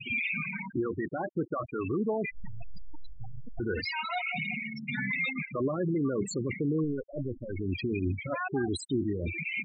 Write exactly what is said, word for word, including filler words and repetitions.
We'll be back with Doctor Rudolph this. The lively notes of a familiar advertising team cut through the studio.